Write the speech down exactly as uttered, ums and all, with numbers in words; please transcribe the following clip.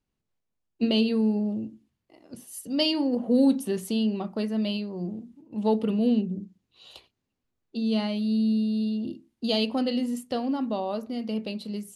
meio, meio roots, assim, uma coisa meio vou pro mundo. E aí, e aí quando eles estão na Bósnia, de repente eles